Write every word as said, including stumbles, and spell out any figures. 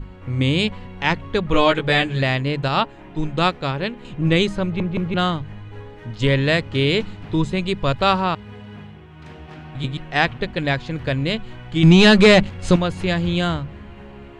में act broadband लैने दा तुं'दा कारण नेईं समझना जेल्लै के तुसें गी पता हा कि एक्ट कनैक्शन कन्नै किन्नियां गै समस्यां हियां।